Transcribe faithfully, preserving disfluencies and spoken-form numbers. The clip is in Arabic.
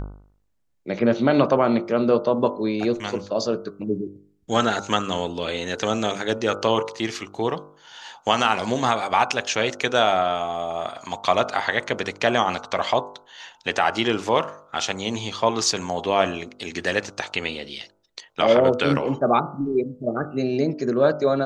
لكن اتمنى طبعا ان الكلام ده يطبق ويدخل اتمنى. في اثر التكنولوجيا. وانا اتمنى والله، يعني اتمنى الحاجات دي تتطور كتير في الكوره. وانا على العموم هبقى ابعت لك شويه كده مقالات او حاجات كانت بتتكلم عن اقتراحات لتعديل الفار عشان ينهي خالص الموضوع الجدالات التحكيميه دي يعني، لو حابب خلاص، انت انت تقراها. ابعت لي انت ابعت لي اللينك دلوقتي وانا